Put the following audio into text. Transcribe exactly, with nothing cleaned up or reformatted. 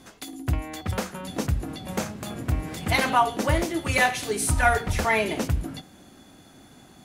And about when do we actually start training?